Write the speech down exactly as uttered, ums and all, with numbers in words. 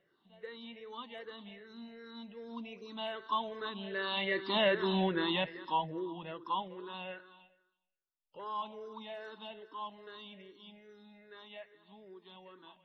الليل وجد من دونهما قوما لا يكادون يفقهون قولا قالوا يا ذا القرنين إن يأجوج ومأجوج